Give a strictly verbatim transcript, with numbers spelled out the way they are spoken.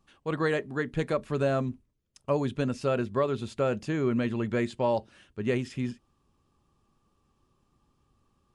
What a great, great pickup for them. Always been a stud. His brother's a stud, too, in Major League Baseball. But, yeah, he's he's